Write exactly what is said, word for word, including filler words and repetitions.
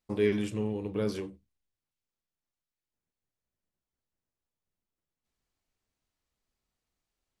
deles no, no Brasil.